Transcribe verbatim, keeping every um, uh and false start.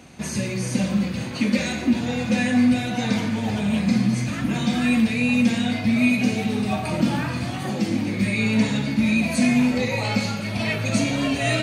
Say something, you got more than other boys. Now you may not be good looking, or you may not be too rich, but you